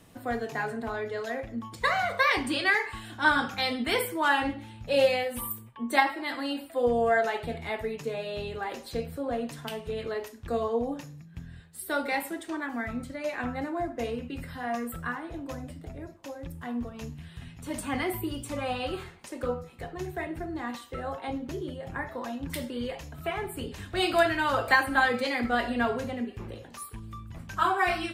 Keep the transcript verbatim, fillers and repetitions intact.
for the thousand dollar dinner. dinner. Um, and this one is definitely for like an everyday, like Chick-fil-A, Target, let's go. So guess which one I'm wearing today? I'm gonna wear Babe because I am going to the airport. I'm going to Tennessee today to go pick up my friend from Nashville, and we are going to be fancy. We ain't going to no thousand dollar dinner, but you know, we're gonna be fancy. All right, you